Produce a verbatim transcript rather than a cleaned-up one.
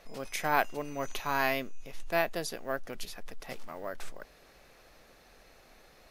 We'll try it one more time. If that doesn't work, you'll just have to take my word for it.